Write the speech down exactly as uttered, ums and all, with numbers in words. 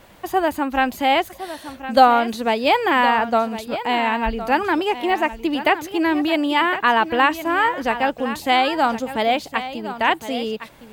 de Sant Francesc, doncs veient, eh, doncs, eh, analitzant una mica quines activitats, quin ambient hi ha a la plaça, ja que el Consell doncs, ofereix activitats i